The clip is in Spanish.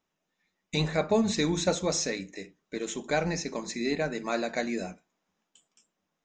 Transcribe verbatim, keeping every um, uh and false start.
En Japón se usa su aceite, pero su carne se considera de mala calidad.